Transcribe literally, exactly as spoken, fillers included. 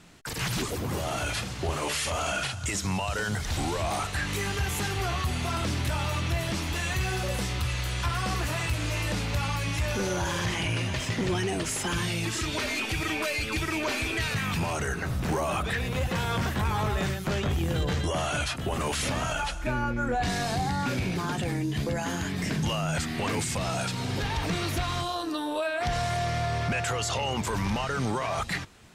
Live one oh five is modern rock. Give me some rope, I'm coming loose. I'm hanging on you. Live one oh five. Give it away, give it away, give it away now. Modern rock. Baby, I'm howling for you. Live one oh five. Modern rock. Live one oh five. Metro's on the way. Metro's home for modern rock.